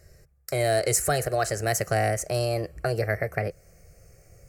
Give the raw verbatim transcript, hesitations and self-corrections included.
Uh, it's funny because I've been watching this masterclass, and I'm gonna give her her credit.